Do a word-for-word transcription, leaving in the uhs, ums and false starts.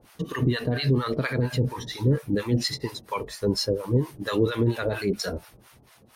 És propietari d'una altra granja porcina de mil sis-cents porcs d'encegament degudament legalitzada.